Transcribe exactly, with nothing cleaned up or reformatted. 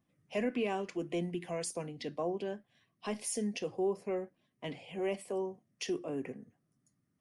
Herebeald would then be corresponding to Balder, Hæþcyn to Hrothgar, and Hrethelr to Odin.